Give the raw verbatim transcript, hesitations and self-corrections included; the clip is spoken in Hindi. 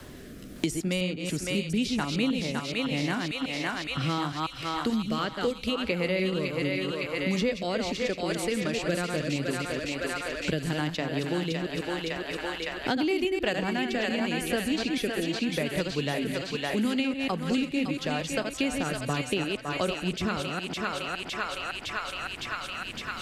इसमें सुशील भी शामिल है, है ना? हाँ हाँ, तुम बात तो ठीक कह रहे हो, मुझे और शिक्षकों से मशवरा करने दो। प्रधानाचार्य बोले। अगले दिन प्रधानाचार्य ने सभी शिक्षकों की बैठक बुलाई। उन्होंने अब्दुल के विचार सबके साथ बांटे और पूछा,